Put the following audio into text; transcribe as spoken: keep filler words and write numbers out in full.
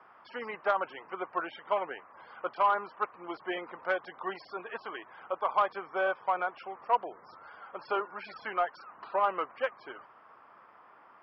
extremely damaging for the British economy. At times, Britain was being compared to Greece and Italy at the height of their financial troubles. And so Rishi Sunak's prime objective